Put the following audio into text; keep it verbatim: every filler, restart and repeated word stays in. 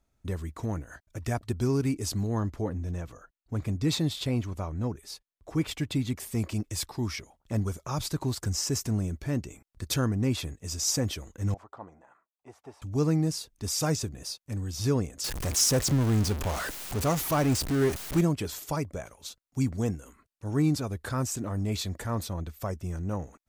At every corner, adaptability is more important than ever. When conditions change without notice, quick strategic thinking is crucial. And with obstacles consistently impending, determination is essential in overcoming them. It's this willingness, decisiveness, and resilience that sets Marines apart. With our fighting spirit, we don't just fight battles, we win them. Marines are the constant our nation counts on to fight the unknown.